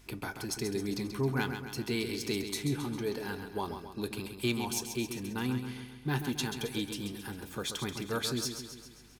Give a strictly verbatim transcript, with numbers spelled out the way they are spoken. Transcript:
Baptist Daily Reading Programme. Today is day two hundred one, looking at Amos eight and nine, Matthew chapter eighteen and the first twenty verses,